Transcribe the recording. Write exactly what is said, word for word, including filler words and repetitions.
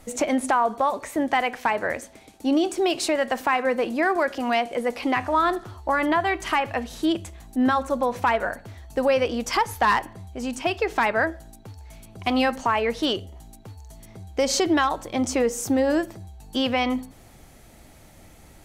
To install bulk synthetic fibers, you need to make sure that the fiber that you're working with is a Kanekalon or another type of heat meltable fiber. The way that you test that is you take your fiber and you apply your heat. This should melt into a smooth, even